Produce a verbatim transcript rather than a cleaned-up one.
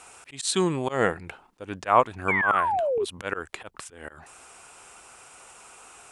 He soon learned that a doubt in her mind was better kept there.